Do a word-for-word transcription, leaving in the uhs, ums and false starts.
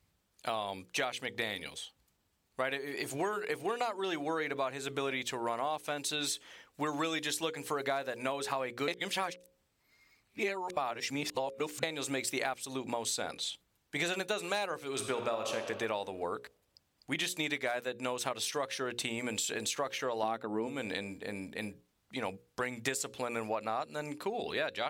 um, Josh McDaniels. Right? If we're if we're not really worried about his ability to run offenses, we're really just looking for a guy that knows how a good Daniels makes the absolute most sense. Because then it doesn't matter if it was Bill Belichick that did all the work. We just need a guy that knows how to structure a team and, and structure a locker room and, and, and, and you know bring discipline and whatnot. And then cool, yeah, Josh